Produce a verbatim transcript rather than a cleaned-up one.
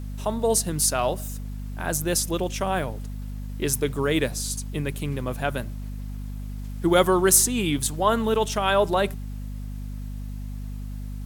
humbles himself as this little child is the greatest in the kingdom of heaven. Whoever receives one little child like